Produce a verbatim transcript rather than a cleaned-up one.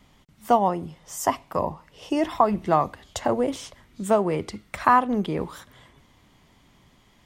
Ddoe, secco, hirhoedlog, tywyll, fywyd, carnguwch.